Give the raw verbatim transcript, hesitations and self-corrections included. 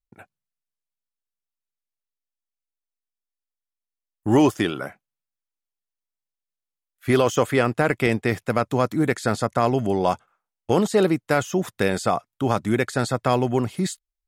Ruthille. Filosofian tärkein tehtävä tuhatyhdeksänsataaluvulla on selvittää suhteensa tuhatyhdeksänsataaluvun historiaan